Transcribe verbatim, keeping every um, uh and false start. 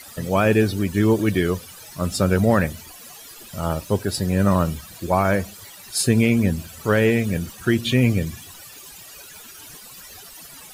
and why it is we do what we do on Sunday morning, uh, focusing in on why singing and praying and preaching and